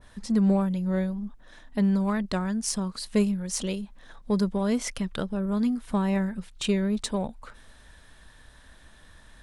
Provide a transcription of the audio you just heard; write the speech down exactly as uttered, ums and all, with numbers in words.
to the morning room, and Nora darned socks vigorously, while the boys kept up a running fire of cheery talk.